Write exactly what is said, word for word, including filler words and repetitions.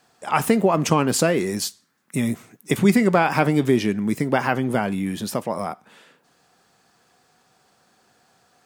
I think what I'm trying to say is, you know, if we think about having a vision, we think about having values and stuff like that,